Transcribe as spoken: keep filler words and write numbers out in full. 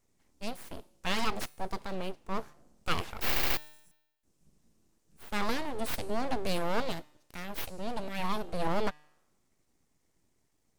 Enfim, tem a disputa também por terras. Falando do segundo bioma, tá? O segundo maior bioma